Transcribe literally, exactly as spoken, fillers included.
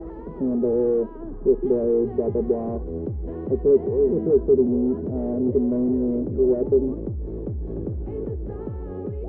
And uh, yesterday blah blah blah. I took I took pretty neat. Uh, you can name your, your weapons.